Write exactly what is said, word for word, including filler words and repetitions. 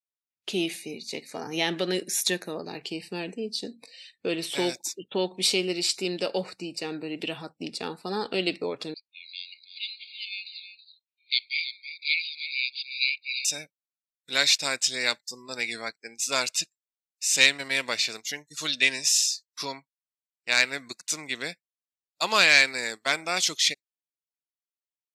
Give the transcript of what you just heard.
keyif verecek falan. Yani bana sıcak havalar keyif verdiği için böyle soğuk evet. soğuk bir şeyler içtiğimde oh diyeceğim, böyle bir rahatlayacağım falan, öyle bir ortam. Plaj tatili yaptığımdan Ege ve Akdeniz'i artık sevmemeye başladım. Çünkü full deniz, kum, yani bıktım gibi. Ama yani ben daha çok şey